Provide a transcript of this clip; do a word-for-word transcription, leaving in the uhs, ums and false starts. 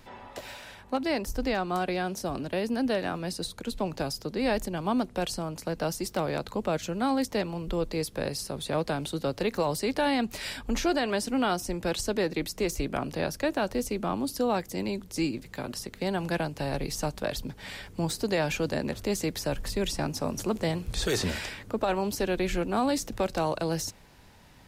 Labdien, studijā Mārija Ansone. Reiz nedēļā mēs uz Kruspunktā studiju aicinām amatpersonas, lai tās iztaujātu kopā ar žurnālistiem un dot iespējas savus jautājumus uzdot arī klausītājiem. Un šodien mēs runāsim par sabiedrības tiesībām, tajā skaitā tiesībām uz cilvēku cienīgu dzīvi, kādas ikvienam garantē arī Satversme. Mūsu studijā šodien ir tiesības sargs Juris Jansons. Labdien! Sveicināt! Kopā ar mums ir arī žurnālisti portāla L S.